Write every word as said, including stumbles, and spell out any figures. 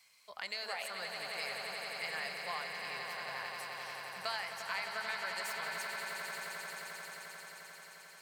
Well, I know that right. some of you do, and I applaud you for that. But I remember this one.